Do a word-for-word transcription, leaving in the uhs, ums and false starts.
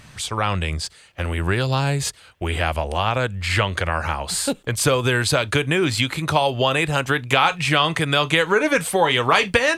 surroundings, and we realize we have a lot of junk in our house. And so there's uh, good news. You can call one eight hundred got junk and they'll get rid of it for you. Right, Ben?